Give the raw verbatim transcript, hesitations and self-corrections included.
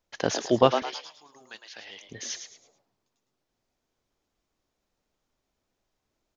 Das, das Oberflächen-Volumen-Verhältnis.